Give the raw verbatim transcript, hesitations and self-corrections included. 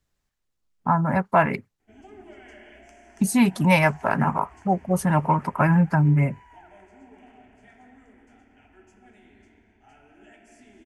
あの、やっぱり、一時期ね、やっぱなんか、高校生の頃とか読んでたんで、